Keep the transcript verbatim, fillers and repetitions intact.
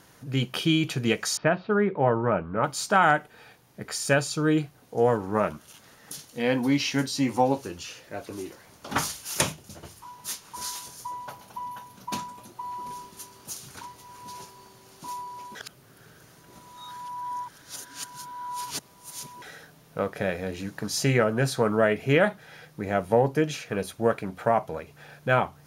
the key to the accessory or run, not start, accessory or run. And we should see voltage at the meter. Okay, as you can see on this one right here, we have voltage and it's working properly. Now,